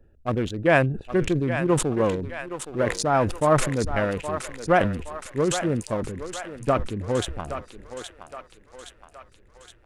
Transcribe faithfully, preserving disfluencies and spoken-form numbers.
Others again, stripped of their beautiful robes, were exiled far from their parishes, threatened, grossly insulted, ducked in horse ponds.